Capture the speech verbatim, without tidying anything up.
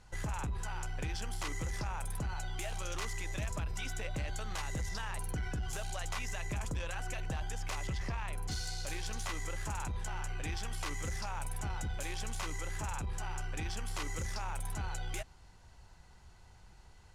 Хард, режим супер хард. Первый русский трэп-артисты, это надо знать. Заплати за каждый раз, когда ты скажешь хайп. Режим супер хард, режим супер хард, режим супер хард, режим супер хард.